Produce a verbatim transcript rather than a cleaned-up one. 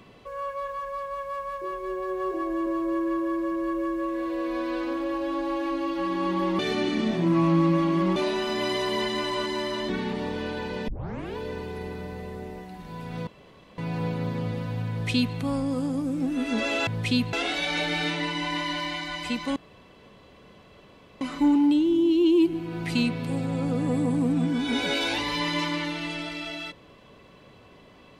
People, people, people who need people.